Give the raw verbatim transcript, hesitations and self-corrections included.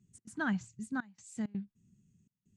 it's nice. It's nice. So